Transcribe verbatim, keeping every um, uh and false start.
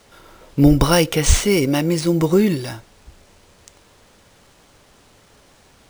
Mon bras est cassé et ma maison brûle.